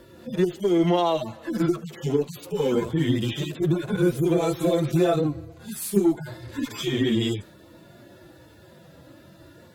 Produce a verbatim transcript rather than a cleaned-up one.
Здесь твою мало, вот стоило видеть тебя, называю своим взглядом, сука, шевели.